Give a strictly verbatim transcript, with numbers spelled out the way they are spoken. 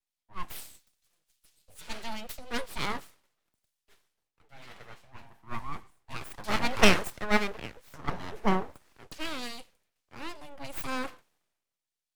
That's, it's been going two months out. Yes, eleven pounds, eleven pounds. Okay, all right, Linguisa.